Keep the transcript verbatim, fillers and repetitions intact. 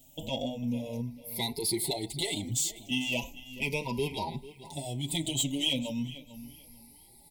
om eh, Fantasy Flight Games. Ja, i denna bubblan. Uh, vi tänkte också gå igenom